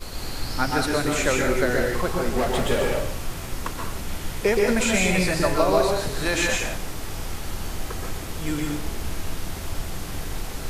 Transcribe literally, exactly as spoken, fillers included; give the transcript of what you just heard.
I'm just going to show you very quickly what to do. If the machine is in the lowest position, you